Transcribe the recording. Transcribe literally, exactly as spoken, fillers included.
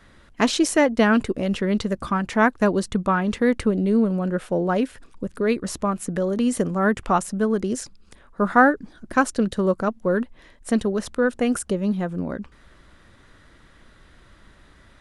As she sat down to enter into the contract that was to bind her to a new and wonderful life with great responsibilities and large possibilities, her heart, accustomed to look upward, sent a whisper of thanksgiving heavenward.